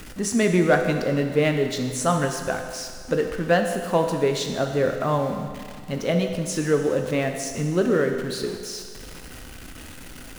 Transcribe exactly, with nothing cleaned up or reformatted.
This may be reckoned an advantage in some respects, but it prevents the cultivation of their own and any considerable advance in literary pursuits.